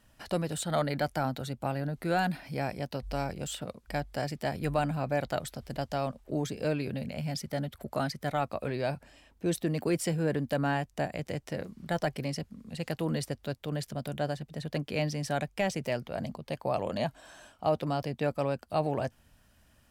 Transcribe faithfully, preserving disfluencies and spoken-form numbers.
Tomi tuossa sanoi, niin dataa on tosi paljon nykyään ja, ja tota, jos käyttää sitä jo vanhaa vertausta, että data on uusi öljy, niin eihän sitä nyt kukaan sitä raakaöljyä pysty niin kuin itse hyödyntämään, että et, et datakin, niin se sekä tunnistettu että tunnistamaton data, se pitäisi jotenkin ensin saada käsiteltyä niin kuin tekoälyn ja automaatiotyökalujen avulla.